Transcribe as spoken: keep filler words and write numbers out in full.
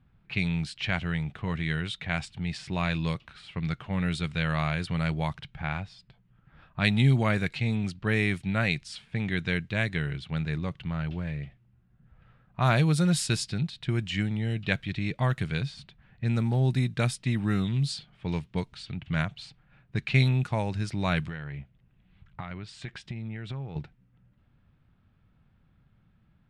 King's chattering courtiers cast me sly looks from the corners of their eyes when I walked past. I knew why the king's brave knights fingered their daggers when they looked my way. I was an assistant to a junior deputy archivist in the mouldy, dusty rooms, full of books and maps, the king called his library. I was sixteen years old.